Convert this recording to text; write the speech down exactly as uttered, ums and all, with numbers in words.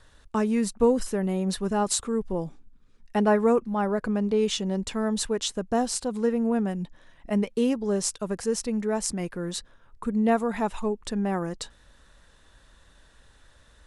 I used both their names without scruple, and I wrote my recommendation in terms which the best of living women and the ablest of existing dressmakers could never have hoped to merit.